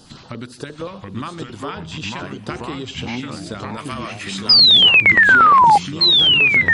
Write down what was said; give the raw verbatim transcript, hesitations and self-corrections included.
Wobec tego Wobec mamy tego dwa dzisiaj mamy takie dwa jeszcze miejsca na Wałach Wiślanych, gdzie istnieje zagrożenie.